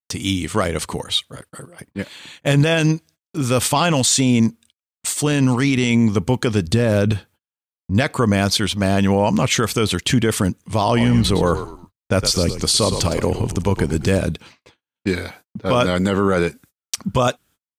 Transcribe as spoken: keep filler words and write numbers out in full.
to Eve. Right. Of course. Right. Right. Right. Yeah. And then the final scene, Flynn reading the Book of the Dead, Necromancer's Manual. I'm not sure if those are two different volumes, volumes or, or that's, that's like, like the, the subtitle, subtitle of the Book of the Dead. Yeah. But I never read it. But